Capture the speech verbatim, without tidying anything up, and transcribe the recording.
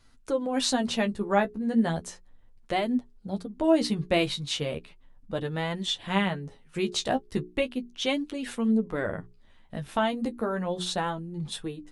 till more sunshine to ripen the nut. Then not a boy's impatient shake, but a man's hand reached up to pick it gently from the burr, and find the kernel sound and sweet.